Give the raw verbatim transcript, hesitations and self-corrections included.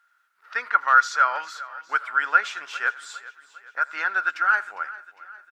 Think of ourselves with relationships at the end of the driveway.